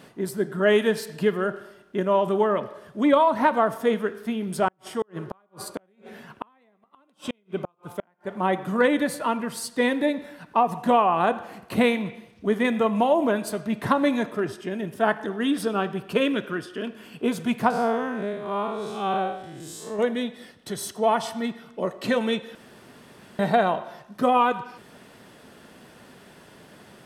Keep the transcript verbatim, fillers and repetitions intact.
is the greatest giver in all the world. We all have our favorite themes, I'm sure, in Bible study. I am unashamed about the fact that my greatest understanding of God came within the moments of becoming a Christian. In fact, the reason I became a Christian is because uh, uh, me to squash me or kill me to hell. God